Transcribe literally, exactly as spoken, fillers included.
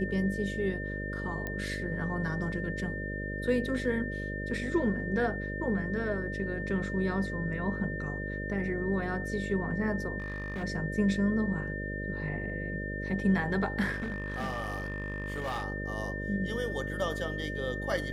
一边继续考试，然后拿到这个证。所以就是就是入门的入门的这个证书要求没有很高，但是如果要继续往下走，要想晋升的话，就还还挺难的吧？啊，是吧？啊，因为我知道像这个会计